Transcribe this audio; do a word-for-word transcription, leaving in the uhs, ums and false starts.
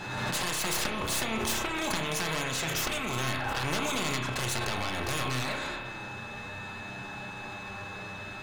층 총무 감사관실 출입문에 안내문이 붙어 있었다고 하는데요. 네.